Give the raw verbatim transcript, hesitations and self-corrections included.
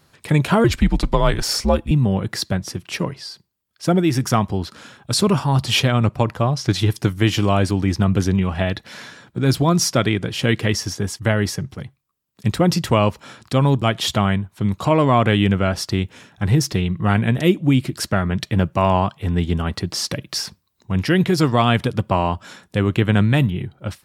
can encourage people to buy a slightly more expensive choice. Some of these examples are sort of hard to share on a podcast as you have to visualize all these numbers in your head, but there's one study that showcases this very simply. In twenty twelve, Donald Lichtstein from Colorado University and his team ran an eight-week experiment in a bar in the United States. When drinkers arrived at the bar, they were given a menu of